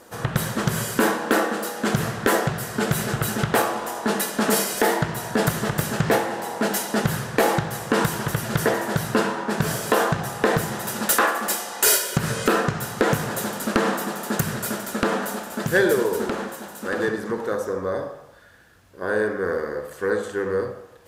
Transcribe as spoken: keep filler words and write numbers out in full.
Hello, my name is Mokhtar Samba. I am a French drummer